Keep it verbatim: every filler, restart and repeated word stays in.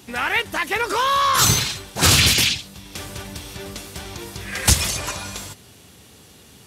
なれタケノコ。